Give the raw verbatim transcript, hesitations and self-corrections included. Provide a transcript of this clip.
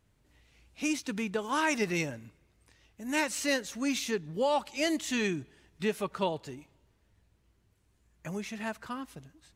He's to be delighted in. In that sense, we should walk into difficulty, and we should have confidence.